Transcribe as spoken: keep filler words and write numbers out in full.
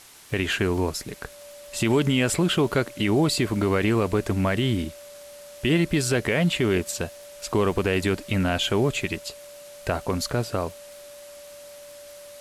— решил ослик. «Сегодня я слышал, как Иосиф говорил об этом Марии. Перепись заканчивается, скоро подойдет и наша очередь». Так он сказал.